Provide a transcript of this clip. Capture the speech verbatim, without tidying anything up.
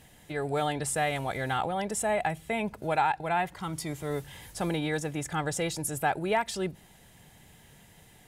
you're willing to say and what you're not willing to say. I think what I what I've come to through so many years of these conversations is that we actually